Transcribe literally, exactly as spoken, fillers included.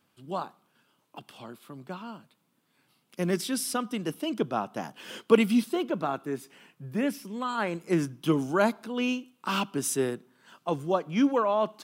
What? Apart from God. And it's just something to think about that. But if you think about this, this line is directly opposite of what you were all